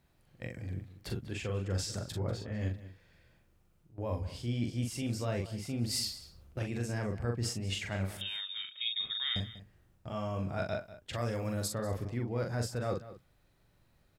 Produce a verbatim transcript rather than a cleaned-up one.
and to, the show addresses that to us. And whoa, he he seems like he seems like he doesn't have a purpose, and he's trying to. Um, I, I, Charlie, I want to start off with you. What has stood out